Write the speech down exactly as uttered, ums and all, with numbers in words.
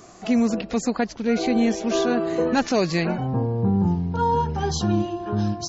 Takiej muzyki posłuchać, której się nie słyszy na co dzień.